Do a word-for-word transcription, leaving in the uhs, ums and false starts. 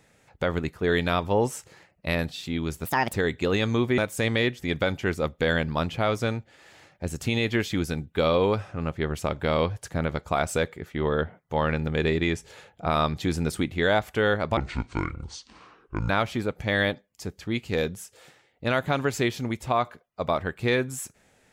Beverly Cleary novels. And she was the star of a Terry Gilliam movie that same age, The Adventures of Baron Munchausen. As a teenager, she was in Go. I don't know if you ever saw Go. It's kind of a classic if you were born in the mid-eighties. Um, she was in The Sweet Hereafter, a bunch of things. And now she's a parent to three kids. In our conversation, we talk about her kids,